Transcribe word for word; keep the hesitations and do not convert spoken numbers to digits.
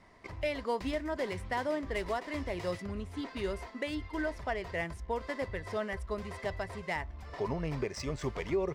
El gobierno del estado entregó a treinta y dos municipios vehículos para el transporte de personas con discapacidad. Con una inversión superior